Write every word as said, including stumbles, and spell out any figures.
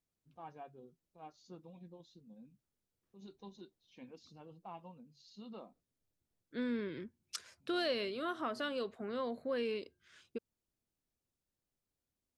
大家的大家吃的东西都是能，都是都是选择食材都是大家都能吃的。嗯，对，因为好像有朋友会。